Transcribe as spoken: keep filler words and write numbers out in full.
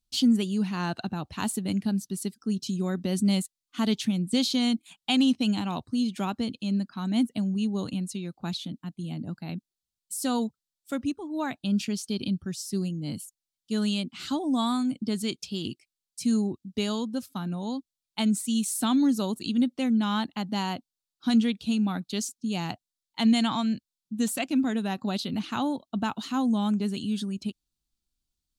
questions that you have about passive income specifically to your business, how to transition, anything at all, please drop it in the comments and we will answer your question at the end, okay? So for people who are interested in pursuing this, Gillian, how long does it take to build the funnel and see some results, even if they're not at that one hundred K mark just yet? And then on the second part of that question, how about how long does it usually take